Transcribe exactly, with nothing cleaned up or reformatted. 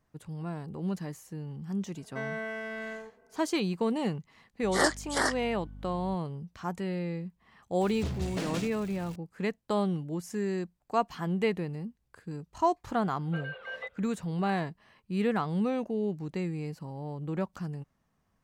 정말 너무 잘 쓴 한 줄이죠. 사실 이거는 그 여자친구의 어떤 다들 어리고 여리여리하고 그랬던 모습과 반대되는 그 파워풀한 안무, 그리고 정말 이를 악물고 무대 위에서 노력하는